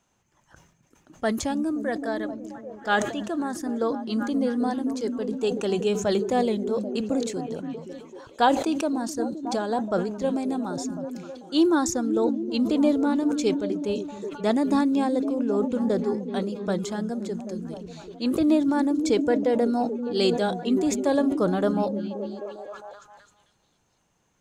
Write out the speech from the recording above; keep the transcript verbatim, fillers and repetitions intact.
పంచాంగం ప్రకారం కార్తీక మాసంలో ఇంటి నిర్మాణం చేపడితే కలిగే ఫలితాలేంటో ఇప్పుడు చూద్దాం. కార్తీక మాసం చాలా పవిత్రమైన మాసం. ఈ మాసంలో ఇంటి నిర్మాణం చేపడితే ధనధాన్యాలకు లోటుండదు అని పంచాంగం చెబుతుంది. ఇంటి నిర్మాణం చేపట్టడమో లేదా ఇంటి స్థలం కొనడమో